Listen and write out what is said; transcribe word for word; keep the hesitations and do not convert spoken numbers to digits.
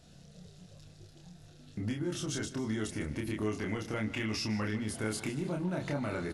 Diversos estudios científicos demuestran que los submarinistas que llevan una cámara de